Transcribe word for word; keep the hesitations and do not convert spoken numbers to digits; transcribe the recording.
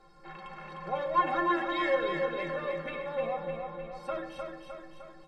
For one hundred years, the Negro people have searched